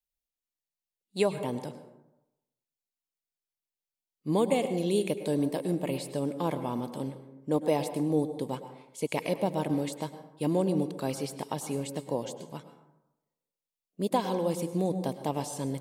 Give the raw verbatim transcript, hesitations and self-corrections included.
Johdanto. Moderni liiketoimintaympäristö on arvaamaton, nopeasti muuttuva sekä epävarmoista ja monimutkaisista asioista koostuva. Mitä haluaisit muuttaa tavassanne